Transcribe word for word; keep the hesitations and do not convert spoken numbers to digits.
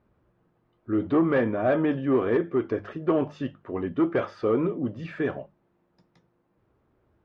Le domaine à améliorer peut être identique pour les deux personnes ou différent.